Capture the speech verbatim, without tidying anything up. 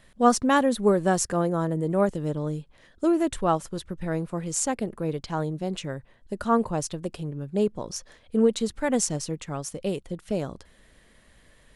Whilst matters were thus going on in the north of Italy, Louis the Twelfth was preparing for his second great Italian venture, the conquest of the Kingdom of Naples, in which his predecessor Charles the Eighth had failed.